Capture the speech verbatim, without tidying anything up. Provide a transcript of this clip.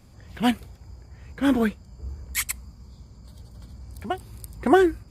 Come on. Come on, boy. Come on. Come on.